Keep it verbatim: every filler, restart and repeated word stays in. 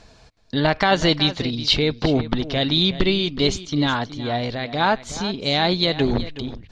La casa editrice pubblica libri destinati ai ragazzi e agli adulti.